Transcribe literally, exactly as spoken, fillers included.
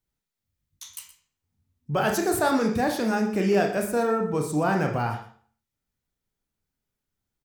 Ba a cika samun tashin hankali a ƙasar Botswana ba.